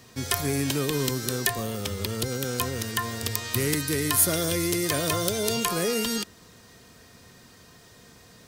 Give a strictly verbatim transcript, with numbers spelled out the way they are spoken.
Trilokpal Jai Jai Sai Ram.